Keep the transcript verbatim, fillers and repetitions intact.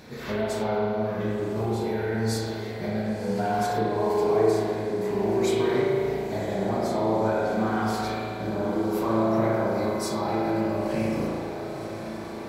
And that's why we want to do those areas, and then we'll mask it off to isolate it from overspray. And then once all of that is masked, then we'll do the final prep on the outside, and then we'll paint them.